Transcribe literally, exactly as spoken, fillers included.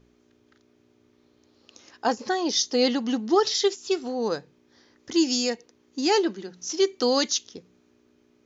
А знаешь, что я люблю больше всего? Привет, я люблю цветочки.